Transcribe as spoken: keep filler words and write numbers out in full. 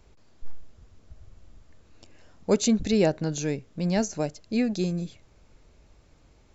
очень приятно джой меня звать евгений